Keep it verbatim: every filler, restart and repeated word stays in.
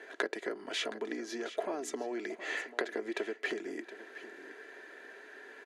katika mashambulizi ya kwanza mawili katika vita vya pili.